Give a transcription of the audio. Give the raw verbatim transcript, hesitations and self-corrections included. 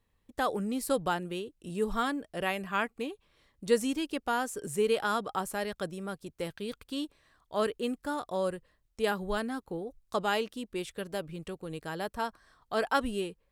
ता उन्नीस सौ बानवे यूहान राइनहार्ट ने जज़ीरे के पास ज़ेर आब आसार क़दीमा की तहक़ीक़ की और इनका और तियाहुआना को क़बाइल की पेशकर्दा भेंटों को निकाला था और अब ये